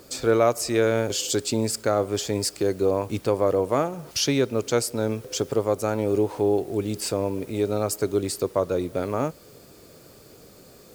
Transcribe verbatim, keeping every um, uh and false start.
Relacje Szczecińska, Wyszyńskiego i Towarowa przy jednoczesnym przeprowadzaniu ruchu ulicą jedenastego listopada i Bema.